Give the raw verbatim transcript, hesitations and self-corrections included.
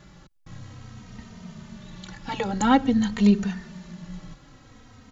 Алена Апина клипы.